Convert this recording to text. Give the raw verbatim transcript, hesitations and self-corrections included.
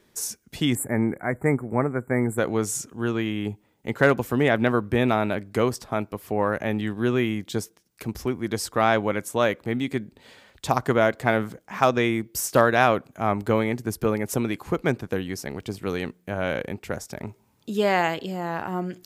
piece. And I think one of the things that was really incredible for me, I've never been on a ghost hunt before, and you really just completely describe what it's like. Maybe you could talk about kind of how they start out um, going into this building and some of the equipment that they're using, which is really uh, interesting. Yeah, yeah. Um,